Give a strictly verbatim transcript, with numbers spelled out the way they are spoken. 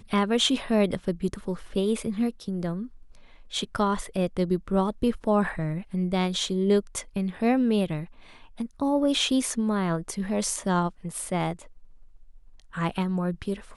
Whenever she heard of a beautiful face in her kingdom, she caused it to be brought before her, and then she looked in her mirror, and always she smiled to herself and said, "I am more beautiful."